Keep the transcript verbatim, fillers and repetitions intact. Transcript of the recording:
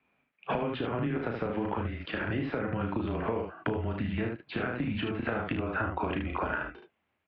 حال جهانی را تصور کنید که همه سرمایه‌گذارها با مدیریت جهت ایجاد تغییرات همکاری می‌کنند.